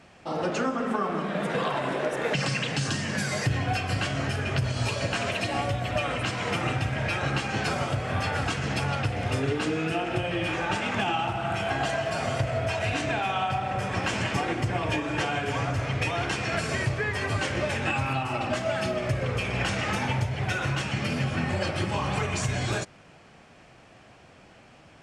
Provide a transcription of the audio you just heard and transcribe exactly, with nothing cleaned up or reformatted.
The German firm.